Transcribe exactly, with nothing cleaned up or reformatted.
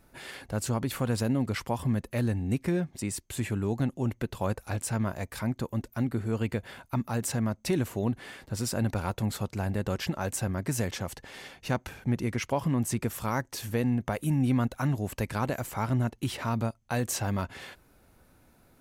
Dazu habe ich vor der Sendung gesprochen mit Ellen Nickel. Sie ist Psychologin und betreut Alzheimer-Erkrankte und Angehörige am Alzheimer-Telefon. Das ist eine Beratungshotline der Deutschen Alzheimer-Gesellschaft. Ich habe mit ihr gesprochen und sie gefragt, wenn bei Ihnen jemand anruft, der gerade erfahren hat, ich habe Alzheimer.